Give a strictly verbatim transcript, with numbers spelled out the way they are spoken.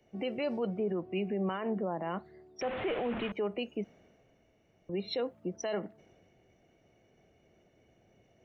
दिव्य बुद्धि रूपी विमान द्वारा सबसे ऊंची चोटी की विश्व की सर्व